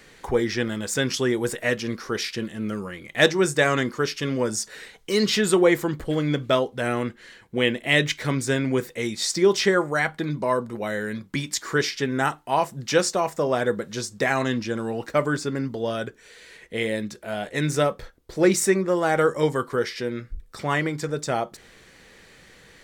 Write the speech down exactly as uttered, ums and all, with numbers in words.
equation, and essentially it was Edge and Christian in the ring. Edge was down and Christian was inches away from pulling the belt down when Edge comes in with a steel chair wrapped in barbed wire and beats Christian not off just off the ladder, but just down in general, covers him in blood, and uh, ends up placing the ladder over Christian, climbing to the top.